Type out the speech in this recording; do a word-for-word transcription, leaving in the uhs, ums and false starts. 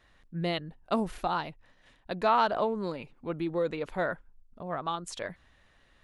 Men, oh fie! A god only would be worthy of her, or a monster.